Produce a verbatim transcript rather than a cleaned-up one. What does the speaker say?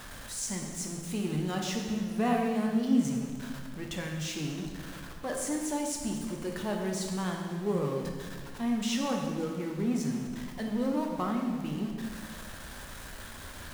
Sense and feeling I should be very uneasy, returned she, but since I speak with the cleverest man in the world, I am sure he will hear reason, and will not bind me.